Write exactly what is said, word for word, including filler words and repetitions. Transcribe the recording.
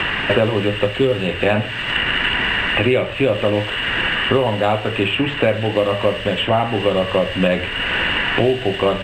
hogy ott a környéken riadt fiatalok rohangáltak, és Schuster bogarakat, meg Schwab bogarakat, meg pókokat